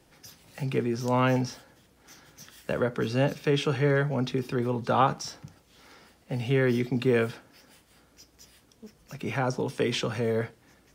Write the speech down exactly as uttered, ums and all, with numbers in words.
and give these lines that represent facial hair, one, two, three little dots. And here you can give, like he has little facial hair,